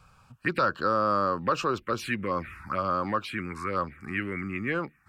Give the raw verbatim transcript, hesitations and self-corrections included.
Итак, большое спасибо Максиму за его мнение.